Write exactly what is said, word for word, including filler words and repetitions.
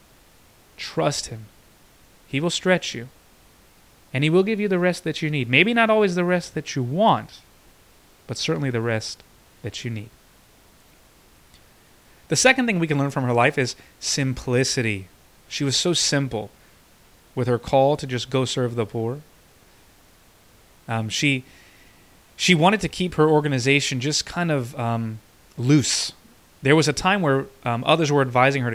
Trust him. He will stretch you. And he will give you the rest that you need. Maybe not always the rest that you want, but certainly the rest that you need. The second thing we can learn from her life is simplicity. She was so simple with her call to just go serve the poor. Um, she she wanted to keep her organization just kind of um, loose. There was a time where um, others were advising her